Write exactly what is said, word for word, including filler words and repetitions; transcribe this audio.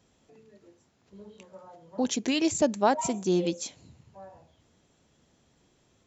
у четыреста двадцать девять